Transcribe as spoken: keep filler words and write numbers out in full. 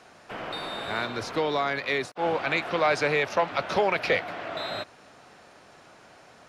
And the scoreline is for an equaliser here from a corner kick.